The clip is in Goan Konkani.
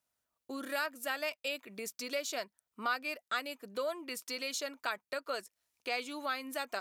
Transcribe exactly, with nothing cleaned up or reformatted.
उर्राक जालें एक डिस्टिलेशन मागीर आनीक दोन डिस्टिलेशन काडटकच कॅज्यू वायन जाता.